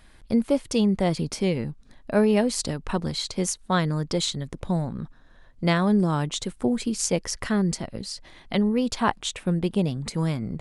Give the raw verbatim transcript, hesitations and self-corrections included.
In fifteen thirty-two, Ariosto published his final edition of the poem, now enlarged to forty-six cantos and retouched from beginning to end.